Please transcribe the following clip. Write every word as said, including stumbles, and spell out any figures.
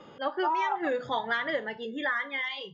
แล้วคือเมี่ยงถือของร้านอื่นมากินที่ร้านไง